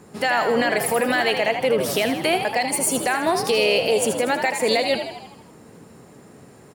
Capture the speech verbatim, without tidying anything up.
Una reforma de carácter urgente. Acá necesitamos que el sistema carcelario